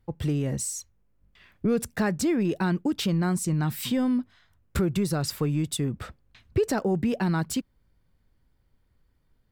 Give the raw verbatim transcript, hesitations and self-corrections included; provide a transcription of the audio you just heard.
for players. Ruth Kadiri and Uche Nancy na film producers for YouTube. Peter Obi and Atiku